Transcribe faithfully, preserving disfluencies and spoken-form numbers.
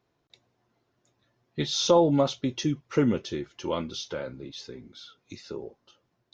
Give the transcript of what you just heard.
His soul must be too primitive to understand these things, he thought.